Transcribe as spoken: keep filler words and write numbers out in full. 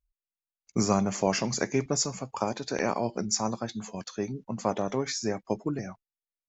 Seine Forschungsergebnisse verbreitete er auch in zahlreichen Vorträgen und war dadurch sehr populär.